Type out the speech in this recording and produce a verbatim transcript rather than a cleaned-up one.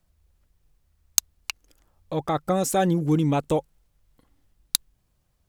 Okaka sa ni uwoni mato.